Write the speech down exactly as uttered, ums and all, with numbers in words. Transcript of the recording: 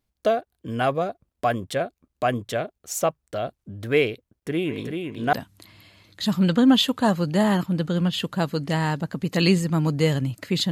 सप्त नव पञ्च पञ्च सप्त द्वे त्रीणि त्रीणि. כשאנחנו מדברים על שוק העבודה, אנחנו מדברים על שוק העבודה בקפיטליזם המודרני, כפי